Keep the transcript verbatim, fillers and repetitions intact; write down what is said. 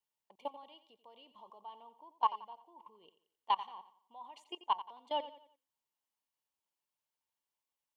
ମାଧ୍ୟମରେ କିପରି ଭଗବାନଙ୍କୁ ପାଇବାକୁ ହୁଏ ତାହା ମହର୍ଷି ପାତଞ୍ଜଳି